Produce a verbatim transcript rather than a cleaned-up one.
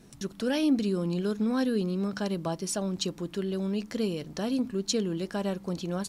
Structura embrionilor nu are o inimă care bate sau începuturile unui creier, dar includ celule care ar continua